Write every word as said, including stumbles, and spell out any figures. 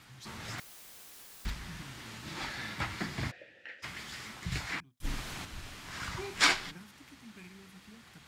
Γράφτηκε την περίοδο χίλια οκτακόσια